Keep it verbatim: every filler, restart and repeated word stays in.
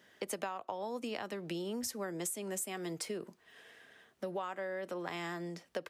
It's about all the other beings who are missing the salmon too. The water, the land, the